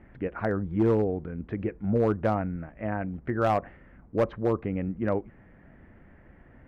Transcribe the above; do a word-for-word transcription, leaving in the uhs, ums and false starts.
to get higher yield and to get more done and figure out what's working. And, you know,